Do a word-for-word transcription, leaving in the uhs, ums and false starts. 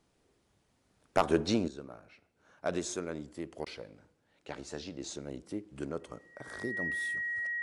par de dignes hommages à des solennités prochaines, car il s'agit des solennités de notre rédemption.